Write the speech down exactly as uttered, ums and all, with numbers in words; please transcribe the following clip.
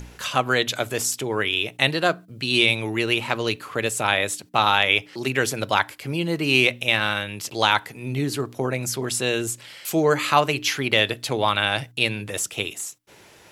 coverage of this story ended up being really heavily criticized by leaders in the Black community and Black news reporting sources for how they treated Tawana in this case.